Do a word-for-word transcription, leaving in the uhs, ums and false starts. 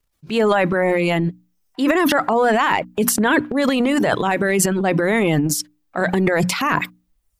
be a librarian. Even after all of that, it's not really new that libraries and librarians are under attack.